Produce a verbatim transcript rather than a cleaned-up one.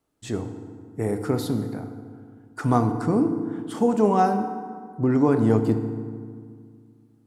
예, 그렇습니다. 그만큼 소중한 물건이었기